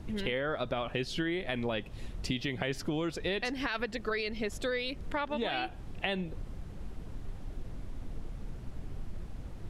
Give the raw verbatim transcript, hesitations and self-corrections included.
mm-hmm. care about history and like teaching high schoolers it. And have a degree in history, probably. Yeah, and